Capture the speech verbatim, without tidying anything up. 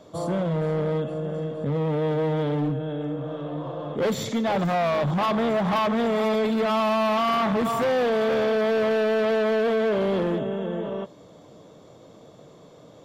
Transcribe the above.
عشقینن ها همه همه یا حسین